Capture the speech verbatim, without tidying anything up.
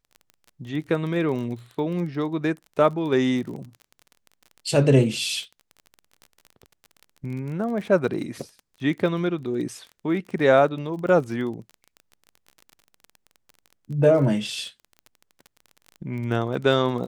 Dica número um. Sou um jogo de tabuleiro. Xadrez. Não é xadrez. Dica número dois. Fui criado no Brasil. Damas. Não é damas.